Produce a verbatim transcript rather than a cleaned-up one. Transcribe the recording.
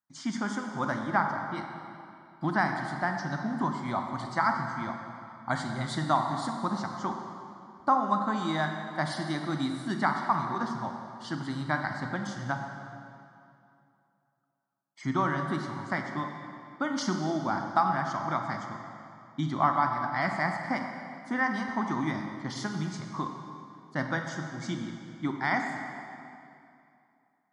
汽车生活的一大转变，不再只是单纯的工作需要或是家庭需要，而是延伸到对生活的享受。当我们可以在世界各地自驾畅游的时候，是不是应该感谢奔驰呢？许多人最喜欢赛车，奔驰博物馆当然少不了赛车。一九二八年的 S S K 虽然年头久远，却声名显赫，在奔驰谱系里有 S